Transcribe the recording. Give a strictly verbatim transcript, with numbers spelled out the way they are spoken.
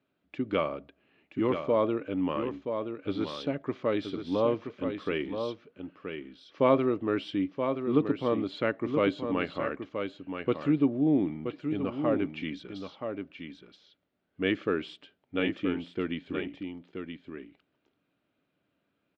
to God, to your God, Father and mine, your Father as a mine, sacrifice as of a love, sacrifice and praise. Of love and praise. Father of mercy, Father of look mercy, upon the sacrifice upon of my heart, sacrifice of my but heart, through the wound but through in the, the heart of Jesus. In the heart of Jesus. May first, nineteen thirty-three.